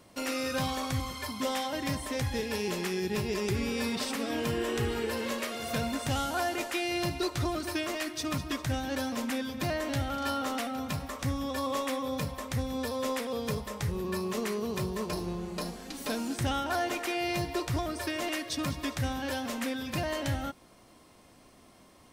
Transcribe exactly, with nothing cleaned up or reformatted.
तेरा द्वार से तेरे ईश्वर, संसार के दुखों से छुटकारा मिल गया। हो हो हो संसार के दुखों से छुटकारा मिल गया।